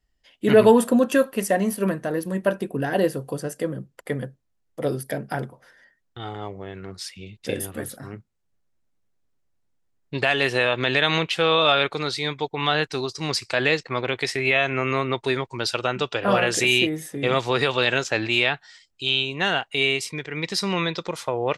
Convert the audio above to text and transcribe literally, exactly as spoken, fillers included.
Y luego Ujú. busco mucho que sean instrumentales muy particulares o cosas que me, que me produzcan algo. Ah, bueno, sí, Entonces, tienes pues, ah, razón. Dale, Sebas, me alegra mucho haber conocido un poco más de tus gustos musicales, que me acuerdo que ese día no, no, no pudimos conversar tanto, pero ah, ahora ok, sí sí, sí. hemos podido ponernos al día. Y nada, eh, si me permites un momento, por favor,